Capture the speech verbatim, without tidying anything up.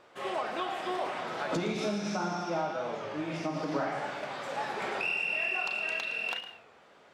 Score, no score. Jason Santiago, please come to practice.